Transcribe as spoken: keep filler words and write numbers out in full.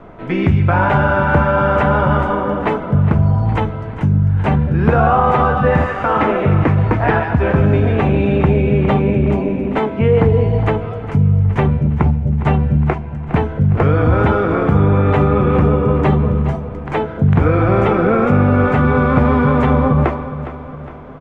be found. Lord, they're coming after me. Yeah. Uh, uh, uh.